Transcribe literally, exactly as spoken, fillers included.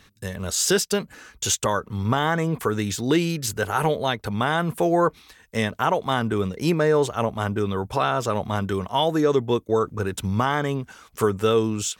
an assistant to start mining for these leads that I don't like to mine for. And I don't mind doing the emails. I don't mind doing the replies. I don't mind doing all the other book work, but it's mining for those